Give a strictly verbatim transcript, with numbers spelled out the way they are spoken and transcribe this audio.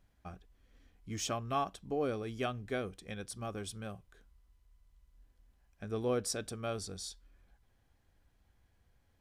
You shall not boil a young goat in its mother's milk. And the Lord said to Moses,